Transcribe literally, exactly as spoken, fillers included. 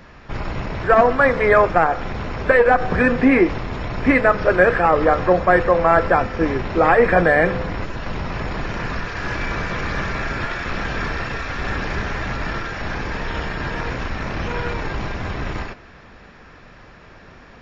เราไม่มีโอกาสได้รับพื้นที่ที่นำเสนอข่าวอย่างตรงไปตรงมาจากสื่อหลายแขนง